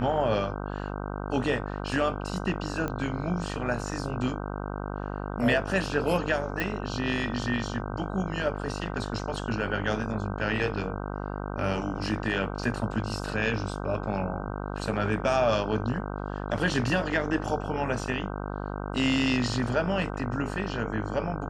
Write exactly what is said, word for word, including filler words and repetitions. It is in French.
Euh, ok, j'ai eu un petit épisode de mou sur la saison deux. Mais après, je l'ai re-regardé, j'ai, j'ai, j'ai beaucoup mieux apprécié parce que je pense que je l'avais regardé dans une période euh, où j'étais euh, peut-être un peu distrait, je sais pas, pendant... ça m'avait pas euh, retenu. Après, j'ai bien regardé proprement la série et j'ai vraiment été bluffé, j'avais vraiment beaucoup